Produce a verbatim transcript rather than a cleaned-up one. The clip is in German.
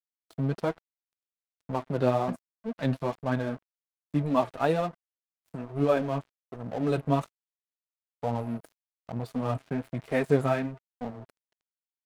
zum Mittag. Mache mir da einfach meine sieben, acht Eier, einen Rühreimer, so ein Omelett mache. Und da muss immer schön viel Käse rein und